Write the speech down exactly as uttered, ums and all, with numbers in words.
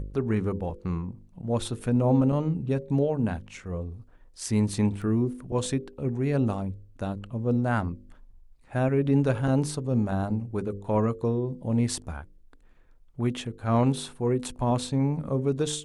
the river bottom was a phenomenon yet more natural, since in truth was it a real light, that of a lamp, carried in the hands of a man with a coracle on his back, which accounts for its passing over the